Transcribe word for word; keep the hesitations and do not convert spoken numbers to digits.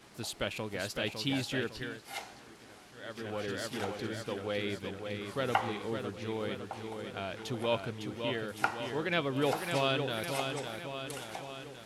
the special guest. The special I teased guest. your appearance. Everyone is, you know, doing the wave and incredibly overjoyed uh, to welcome you here. We're going to have a real fun, uh, fun, uh, fun, uh,